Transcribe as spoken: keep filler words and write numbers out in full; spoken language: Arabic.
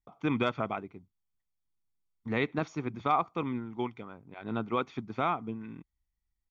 لعبت مدافع بعد كده، لقيت نفسي في الدفاع اكتر من الجون كمان. يعني انا دلوقتي في الدفاع بن